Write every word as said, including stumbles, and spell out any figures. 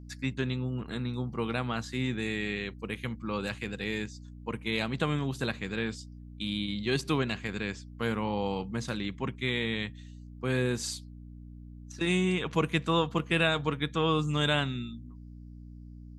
escrito en ningún, en ningún programa así de, por ejemplo, de ajedrez, porque a mí también me gusta el ajedrez y yo estuve en ajedrez, pero me salí porque, pues, sí, porque todo, porque era, porque todos no eran